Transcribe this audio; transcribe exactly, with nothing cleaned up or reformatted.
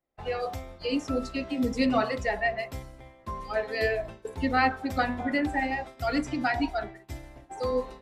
यही सोच के कि मुझे नॉलेज ज़्यादा है और उसके बाद फिर कॉन्फिडेंस आया, नॉलेज के बाद ही कॉन्फिडेंस। तो